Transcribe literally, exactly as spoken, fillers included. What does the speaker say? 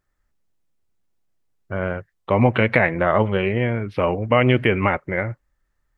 Ờ, có một cái cảnh là ông ấy giấu bao nhiêu tiền mặt nữa.